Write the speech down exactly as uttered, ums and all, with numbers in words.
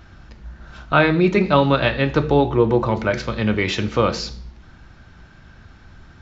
I am meeting Elmer at Interpol Global Complex for Innovation first.